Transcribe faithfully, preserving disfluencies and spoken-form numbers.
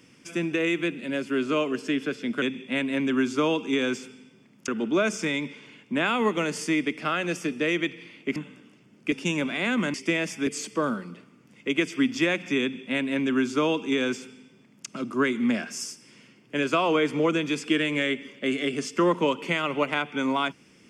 in David, and as a result received such incredible, and, and the result is incredible blessing. Now we're going to see the kindness that David, the king of Ammon, stands that it's spurned. It gets rejected, and, and the result is a great mess. And as always, more than just getting a, a, a historical account of what happened in life,